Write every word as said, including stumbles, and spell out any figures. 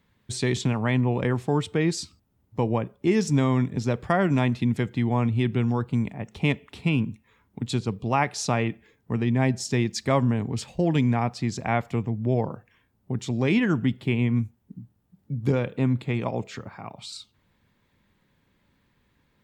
stationed at Randall Air Force Base. But what is known is that prior to nineteen fifty-one, he had been working at Camp King, which is a black site where the United States government was holding Nazis after the war, which later became the M K Ultra House.